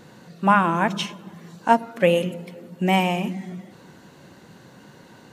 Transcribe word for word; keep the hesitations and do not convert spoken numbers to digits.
March, April, May,